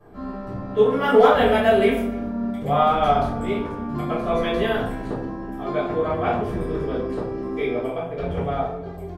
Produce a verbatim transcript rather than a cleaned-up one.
Turunan one yang ada lift. Wah, ini apartemennya agak kurang bagus gitu teman. Oke, nggak apa-apa, kita coba